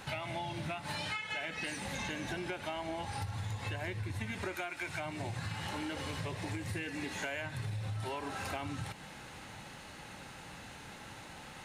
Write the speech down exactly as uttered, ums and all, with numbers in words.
काम हो उनका, चाहे पेंशन का काम हो, चाहे किसी भी प्रकार का काम हो, उनने बखूबी से निपटाया और काम